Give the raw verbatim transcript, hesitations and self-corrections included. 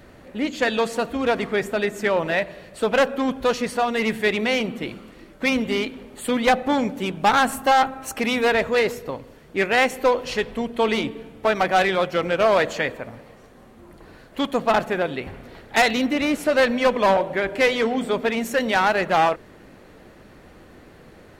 Lì c'è l'ossatura di questa lezione, soprattutto ci sono i riferimenti, quindi sugli appunti basta scrivere questo, il resto c'è tutto lì, poi magari lo aggiornerò, eccetera. Tutto parte da lì. È l'indirizzo del mio blog che io uso per insegnare da